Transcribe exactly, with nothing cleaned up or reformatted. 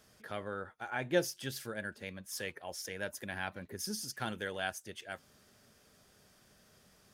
cover. I guess just for entertainment's sake, I'll say that's going to happen because this is kind of their last ditch effort.